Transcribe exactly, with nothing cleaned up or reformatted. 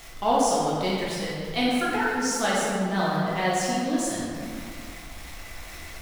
also looked interested and forgot his slice of melon as he listened.